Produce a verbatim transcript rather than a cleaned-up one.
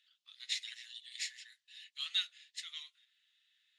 啊，那是它是因为事实。然后呢，这个